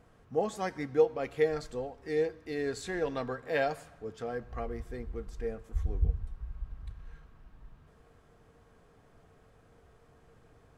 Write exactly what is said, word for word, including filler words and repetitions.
Most likely built by Castle. It is serial number F, which I probably think would stand for Flugel.